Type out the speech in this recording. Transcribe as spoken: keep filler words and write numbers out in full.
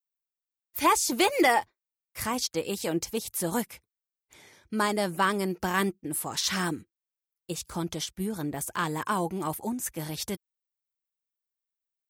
»Verschwinde«, kreischte ich und wich zurück. Meine Wangen brannten vor Scham. Ich konnte spüren, dass alle Augen auf uns gerichtet